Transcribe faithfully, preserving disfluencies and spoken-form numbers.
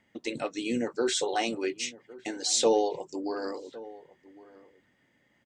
of the universal language and the soul of the world.